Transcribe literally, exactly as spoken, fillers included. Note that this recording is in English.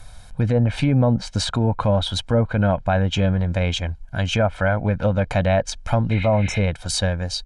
Within a few months the school course was broken up by the German invasion, and Joffre, with other cadets, promptly volunteered for service.